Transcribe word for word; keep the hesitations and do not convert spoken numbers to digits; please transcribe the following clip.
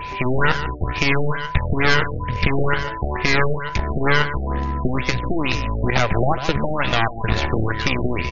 here, here, here, here, here. We can tweak. We have lots of drawing options for T W.